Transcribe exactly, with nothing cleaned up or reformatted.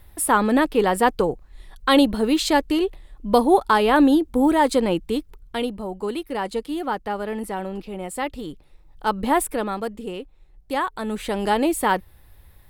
सामना केला जातो आणि भविष्यातील बहुआयामी भूराजनैतिक आणि भौगोलिक राजकीय वातावरण जाणून घेण्यासाठी अभ्यासक्रमामध्ये त्या अनुषंगाने साध